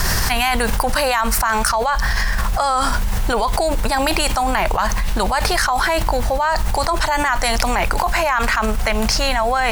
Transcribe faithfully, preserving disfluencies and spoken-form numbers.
ในแง่ดูกูพยายามฟังเขาว่าเออหรือว่ากูยังไม่ดีตรงไหนวะหรือว่าที่เขาให้กูเพราะว่ากูต้องพัฒนาตัวเองตรงไหนกูก็พยายามทำเต็มที่นะเว้ย